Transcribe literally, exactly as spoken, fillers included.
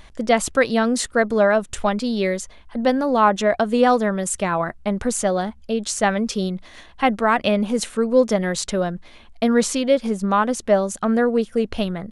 The desperate young scribbler of twenty years had been the lodger of the elder Miss Gower, and Priscilla, aged seventeen, had brought in his frugal dinners to him, and receipted his modest bills on their weekly payment.